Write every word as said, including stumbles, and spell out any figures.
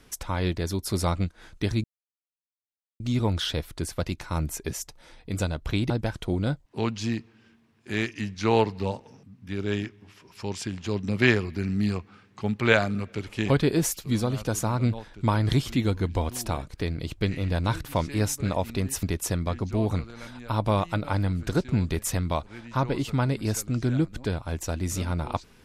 Teil, der sozusagen der Regierungschef des Vatikans ist. In seiner Predigt Albertone: Oggi è il giorno, direi forse il giorno vero del mio compleanno, perché heute ist, wie soll ich das sagen, mein richtiger Geburtstag, denn ich bin in der Nacht vom ersten auf den zweiten Dezember geboren. Aber an einem dritten Dezember habe ich meine ersten Gelübde als Salesianer ab